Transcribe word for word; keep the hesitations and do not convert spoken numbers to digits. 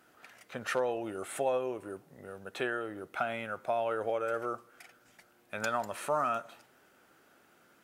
control your flow of your, your material, your paint or poly or whatever. And then on the front,